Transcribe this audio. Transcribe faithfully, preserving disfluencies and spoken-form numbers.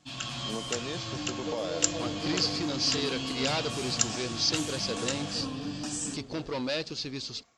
Uma crise financeira criada por esse governo sem precedentes, que compromete os serviços